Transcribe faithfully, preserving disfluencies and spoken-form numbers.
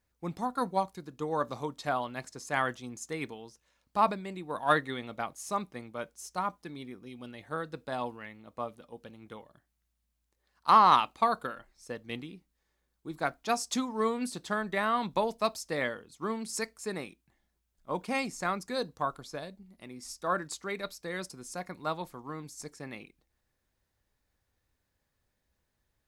When Parker walked through the door of the hotel next to Sarah Jean's stables, Bob and Mindy were arguing about something but stopped immediately when they heard the bell ring above the opening door. "Ah, Parker," said Mindy. "We've got just two rooms to turn down, both upstairs, rooms six and eight." "Okay, sounds good," Parker said, and he started straight upstairs to the second level for rooms six and eight.